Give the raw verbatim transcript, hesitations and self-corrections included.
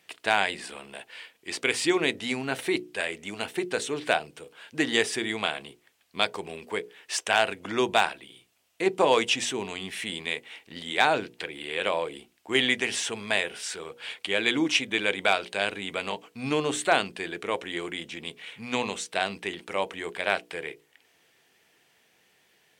Tyson, espressione di una fetta e di una fetta soltanto degli esseri umani, ma comunque star globali. E poi ci sono infine gli altri eroi, quelli del sommerso, che alle luci della ribalta arrivano nonostante le proprie origini, nonostante il proprio carattere.